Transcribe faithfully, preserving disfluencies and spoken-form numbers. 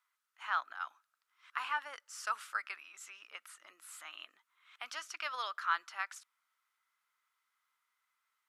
Hell no. I have it so friggin' easy, it's insane. And just to give a little context,